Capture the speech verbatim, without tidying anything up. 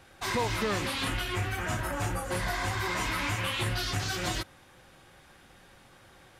Poker.